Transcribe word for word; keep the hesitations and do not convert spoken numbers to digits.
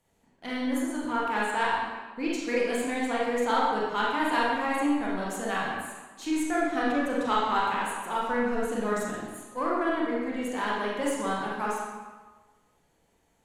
And this is a podcast ad. Reach great listeners like yourself with podcast advertising from Libsyn Ads. Choose from hundreds of top podcasts offering host endorsements, or run a reproduced ad like this one across